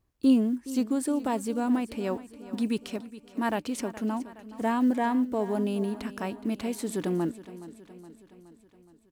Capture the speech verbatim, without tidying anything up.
इं जिगुजौ बाजिबा मायथाइयाव गिबिखेब माराठी सावथुनआव राम राम पवनेनि थाखाय मेथाइ सुजुदोंमोन।